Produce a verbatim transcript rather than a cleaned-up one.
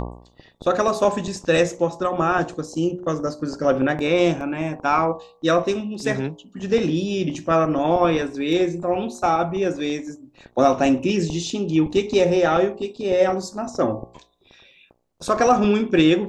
Só que ela sofre de estresse pós-traumático, assim, por causa das coisas que ela viu na guerra, né, tal. E ela tem um certo uhum. tipo de delírio, de paranoia, às vezes, então ela não sabe, às vezes, quando ela está em crise, distinguir o que, que é real e o que, que é alucinação. Só que ela arruma um emprego,